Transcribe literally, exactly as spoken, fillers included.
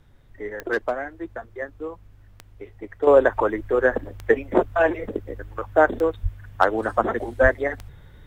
eh, reparando y cambiando este, todas las colectoras principales, en algunos casos, algunas más secundarias,